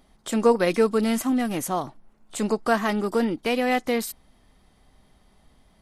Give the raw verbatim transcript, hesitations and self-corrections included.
중국 외교부는 성명에서 중국과 한국은 때려야 뗄 수